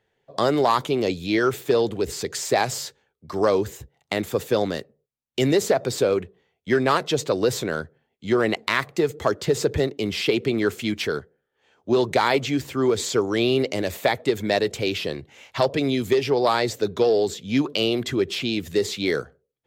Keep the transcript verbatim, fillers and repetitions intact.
Unlocking a year filled with success, growth, and fulfillment. In this episode, you're not just a listener, you're an active participant in shaping your future. We'll guide you through a serene and effective meditation, helping you visualize the goals you aim to achieve this year.